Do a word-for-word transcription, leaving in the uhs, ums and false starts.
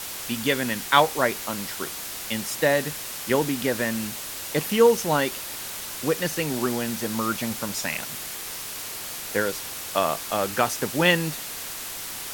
be given an outright untruth. Instead, you'll be given... It feels like witnessing ruins emerging from sand. There's a, a gust of wind,